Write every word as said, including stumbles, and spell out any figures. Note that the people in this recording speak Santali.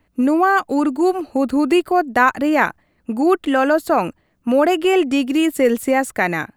ᱱᱚᱣᱟ ᱩᱨᱜᱩᱢ ᱦᱩᱫᱽᱦᱩᱫᱤ ᱠᱚ ᱫᱟᱜ ᱨᱮᱭᱟᱜ ᱜᱩᱴ ᱞᱚᱞᱚᱥᱚᱝ ᱢᱚᱲᱮᱜᱮᱞ ᱰᱤᱜᱽᱨᱤ ᱥᱮᱞᱥᱤᱭᱟᱥ ᱠᱟᱱᱟ ᱾